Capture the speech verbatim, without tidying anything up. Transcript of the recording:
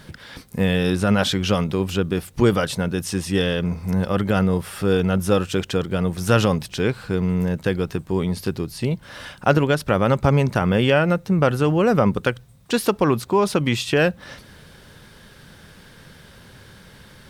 za naszych rządów, żeby wpływać na decyzje organów nadzorczych czy organów zarządczych tego typu instytucji. A druga sprawa, no pamiętamy, ja nad tym bardzo ubolewam, bo tak czysto po ludzku osobiście